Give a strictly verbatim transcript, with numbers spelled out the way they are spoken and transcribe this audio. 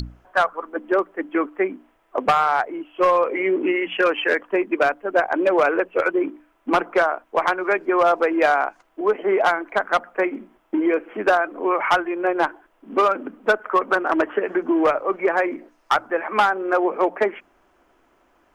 ta qurba joogta joogtay baa isoo isoo sheegtay dibaatada anna waa la socday marka waxaan uga jawaabayaa wixii aan ka qabtay iyo sidaan u xalinayna dadkoo dhan ama shacbigu waa og yahay Cabdiraxmaanna wuxuu ka